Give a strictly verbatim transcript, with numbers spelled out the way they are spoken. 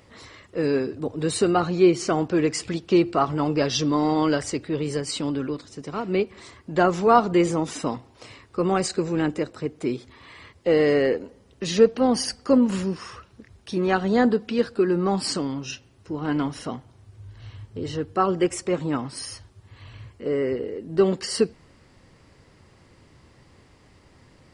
Euh, bon, de se marier, ça on peut l'expliquer par l'engagement, la sécurisation de l'autre, et cetera. Mais d'avoir des enfants, comment est-ce que vous l'interprétez? euh, Je pense, comme vous, qu'il n'y a rien de pire que le mensonge pour un enfant. Et je parle d'expérience. Euh, donc, ce